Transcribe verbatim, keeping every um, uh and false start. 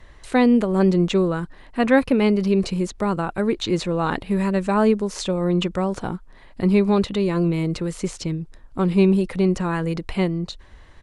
Friend, the London jeweller, had recommended him to his brother, a rich Israelite who had a valuable store in Gibraltar, and who wanted a young man to assist him, on whom he could entirely depend.